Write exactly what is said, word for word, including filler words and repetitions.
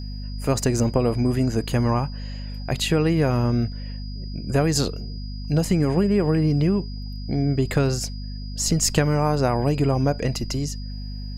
first example of moving the camera. Actually, um, there is nothing really really new, because since cameras are regular map entities,